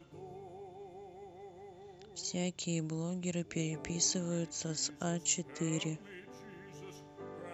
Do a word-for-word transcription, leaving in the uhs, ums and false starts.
всякие блогеры переписываются с а четыре